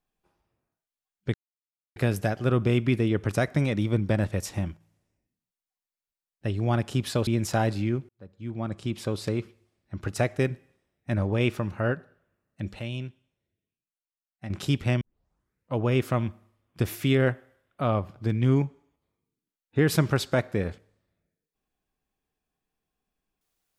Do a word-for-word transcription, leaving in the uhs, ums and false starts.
Because that little baby that you're protecting, it even benefits him. That you want to keep so inside you, that you want to keep so safe and protected and away from hurt and pain, and keep him away from the fear of the new. Here's some perspective.